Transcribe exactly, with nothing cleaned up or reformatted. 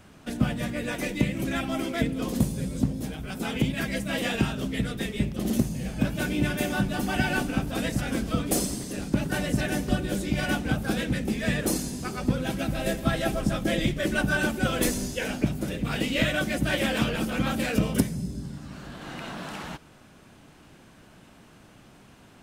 España, que es la que tiene un gran monumento. Después coge la Plaza Mina, que está allá al lado, que no te miento. De la Plaza Mina me mandan para la Plaza de San Antonio. De la Plaza de San Antonio sigue a la Plaza del Mentidero. Baja por la Plaza de Falla, por San Felipe, Plaza Las Flores. Y a la Plaza del Palillero, que está allá al lado, la farmacia Lobe.